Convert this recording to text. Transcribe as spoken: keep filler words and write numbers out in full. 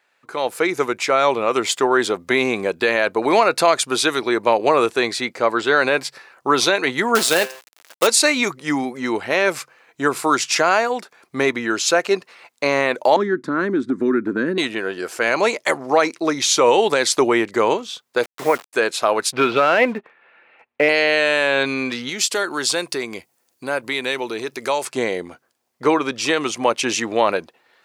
Called Faith of a Child and Other Stories of Being a Dad. But we want to talk specifically about one of the things he covers there, and that's resentment. You resent, let's say you you you have your first child, maybe your second, and all your time is devoted to that, you know, your family, and rightly so. That's the way it goes. That's what that's how it's designed. And you start resenting not being able to hit the golf game, go to the gym as much as you wanted,